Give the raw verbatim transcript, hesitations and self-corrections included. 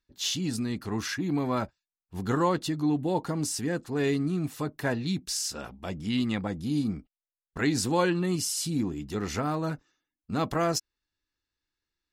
отчизны крушимого, в гроте глубоком светлая нимфа Калипсо, богиня богинь, произвольной силой держала напрасно